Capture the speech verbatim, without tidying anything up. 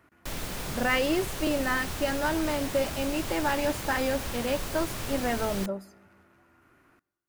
Raíz fina que anualmente emite varios tallos erectos y redondos.